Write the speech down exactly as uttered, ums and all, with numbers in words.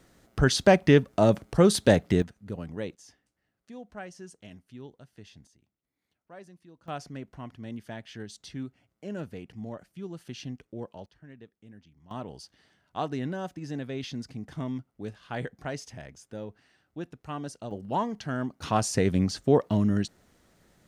Perspective of prospective going rates. Fuel prices and fuel efficiency. Rising fuel costs may prompt manufacturers to innovate more fuel-efficient or alternative energy models. Oddly enough, these innovations can come with higher price tags, though with the promise of long-term cost savings for owners.